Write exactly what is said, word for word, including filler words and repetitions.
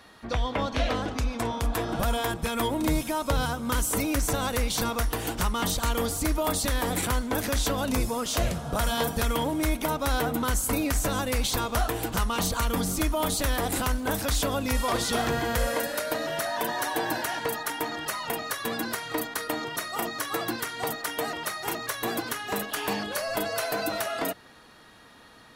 داماد بردیمونه برد دلو میگبه مستی سر شبه همش عروسی باشه خنده خشالی باشه برد دلو میگبه مستی سر شبه همش عروسی باشه خنده خشالی باشه